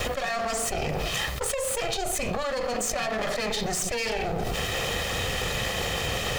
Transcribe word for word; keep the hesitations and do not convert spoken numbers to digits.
para você. Você se sente insegura quando se olha na frente do espelho?